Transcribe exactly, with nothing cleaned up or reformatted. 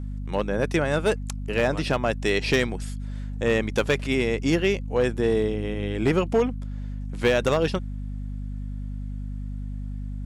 מאוד נהניתי מהעניין הזה. ראיינתי שם את שיימוס, מתאבק אירי, אוהד ליברפול, והדבר הראשון